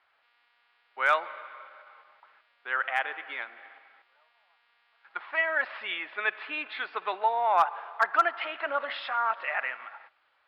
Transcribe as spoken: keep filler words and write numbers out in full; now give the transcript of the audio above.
Well, they're at it again. The Pharisees and the teachers of the law are going to take another shot at him.